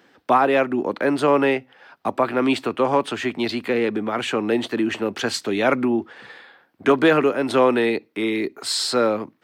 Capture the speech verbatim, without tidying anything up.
Pár yardů od endzóny a pak namísto toho, co všichni říkají, by Marshawn Lynch, který už měl přes sto yardů, doběhl do endzóny i s